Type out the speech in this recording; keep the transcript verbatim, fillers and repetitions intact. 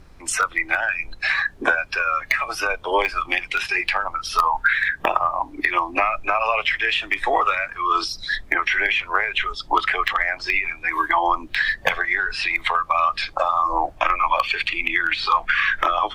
in seventy-nine that uh, Cobazet boys have made it to state tournament. So, um, you know, not not a lot of tradition before that. It was, you know, tradition rich was, was Coach Ramsey, and they were going every year, it seemed, for about, uh, I don't know, about fifteen years. So, uh,